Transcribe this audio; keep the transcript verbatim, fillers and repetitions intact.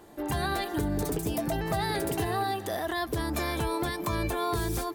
Ay, no nos dimos cuenta y de repente yo me encuentro en tu